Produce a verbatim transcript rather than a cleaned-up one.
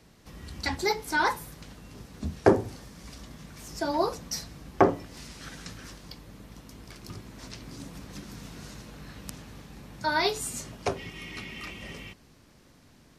chocolate sauce, salt, ice,